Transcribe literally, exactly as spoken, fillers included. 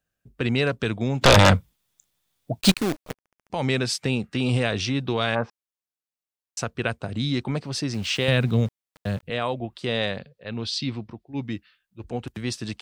Primeira pergunta é, o que, que o Palmeiras tem, tem reagido a essa pirataria? Como é que vocês enxergam? É, é algo que é, é nocivo para o clube do ponto de vista de que